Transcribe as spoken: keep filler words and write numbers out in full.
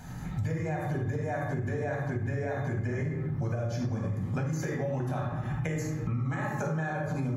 Day after day after day after day after day without you winning. Let me say it one more time. It's mathematically